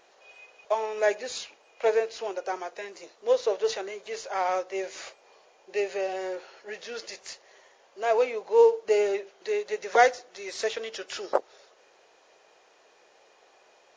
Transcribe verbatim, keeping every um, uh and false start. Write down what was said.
Unlike this present one that I'm attending, most of those challenges are they've they've uh, reduced it. Now when you go, they, they they divide the session into two.